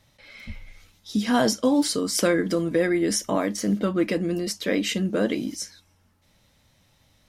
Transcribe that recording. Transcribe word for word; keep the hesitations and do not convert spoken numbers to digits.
He has also served on various arts and public administration bodies.